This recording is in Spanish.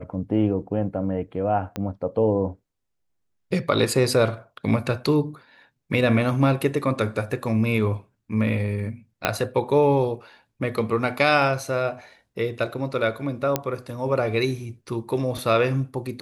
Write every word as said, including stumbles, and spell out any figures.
contigo, cuéntame de qué vas, cómo está todo. Épale, César, ¿cómo estás tú? Mira, menos mal que te contactaste conmigo. Me, hace poco me compré una casa, eh, tal como te lo había comentado, pero está en obra gris. Y tú, como sabes un poquito